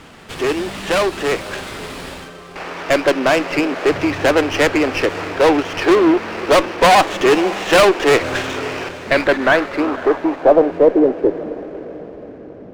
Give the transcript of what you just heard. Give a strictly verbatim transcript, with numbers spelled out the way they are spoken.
In Celtics. And the nineteen fifty-seven championship goes to the Boston Celtics. And the nineteen fifty-seven championship